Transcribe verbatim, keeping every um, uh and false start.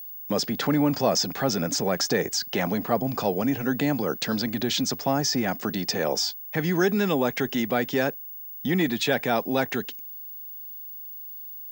Must be twenty-one plus and present in select states. Gambling problem? Call one eight hundred gambler. Terms and conditions apply. See app for details. Have you ridden an electric e-bike yet? You need to check out Lectric